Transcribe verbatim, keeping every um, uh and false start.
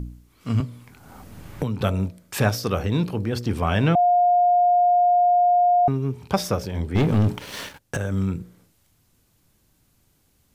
Mhm. Und dann fährst du dahin, probierst die Weine, passt das irgendwie. Und ähm,